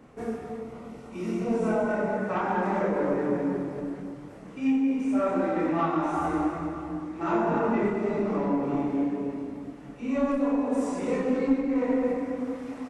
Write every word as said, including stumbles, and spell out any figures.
Io non siete